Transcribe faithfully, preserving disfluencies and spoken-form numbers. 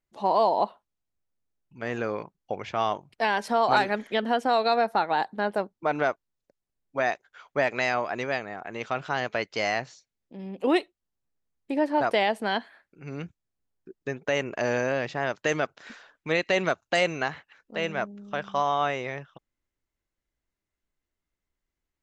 ผอไม่รู้ผมชอบอ่าชอบมันอ่ะงั้นงั้นถ้าชอบก็ไปฝากละน่าจะมันแบบแหวกแหวกแนวอันนี้แหวกแนวอันนี้ค่อนข้างจะไปแจ๊สอืมอุ๊ยพี่ก็ชอบแบบแจ๊สนะอือหือเต้นเต้นเออใช่แบบเต้นแบบไม่ได้เต้นแบบเต้นนะอืเต้นแบบค่อมยๆ